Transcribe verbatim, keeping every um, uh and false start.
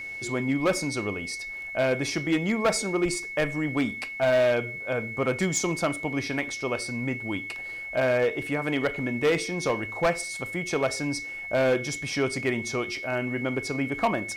is when new lessons are released. Uh, there should be a new lesson released every week, uh, uh, but I do sometimes publish an extra lesson midweek. Uh, if you have any recommendations or requests for future lessons, uh, just be sure to get in touch and remember to leave a comment.